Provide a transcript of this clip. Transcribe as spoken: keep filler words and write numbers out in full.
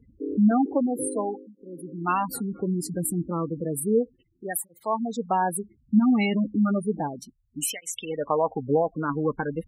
não começou em treze de março, no comício da Central do Brasil, e as reformas de base não eram uma novidade. E se a esquerda coloca o bloco na rua para defender